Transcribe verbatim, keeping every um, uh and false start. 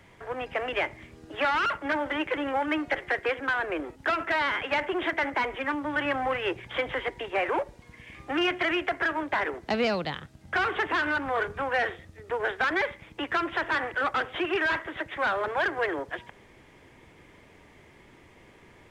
Bonica, mira, jo no voldria que ningú m'interpretés malament. Com que ja tinc setanta anys i no em voldria morir sense saber-ho, m'he atrevit a preguntar-ho. A veure... Com se fan l'amor dues, dues dones i com se fan, o sigui l'acte sexual, l'amor, bueno...